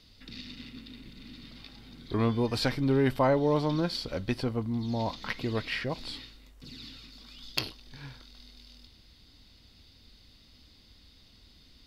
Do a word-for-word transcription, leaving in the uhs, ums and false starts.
Remember what the secondary fire was on this? A bit of a more accurate shot.